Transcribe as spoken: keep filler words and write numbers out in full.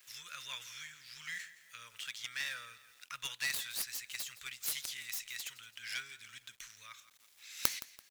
avoir vu, voulu, euh, entre guillemets, euh, aborder ce, ces, ces questions politiques et ces questions de, de jeu et de lutte de pouvoir.